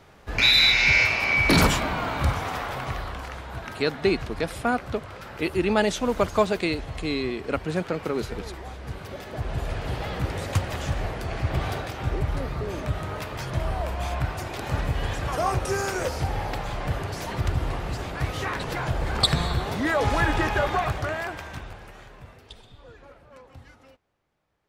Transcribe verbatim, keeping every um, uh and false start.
che ha detto, che ha fatto, e, e rimane solo qualcosa che, che rappresenta ancora queste persone. Yeah, way to get that rock, man!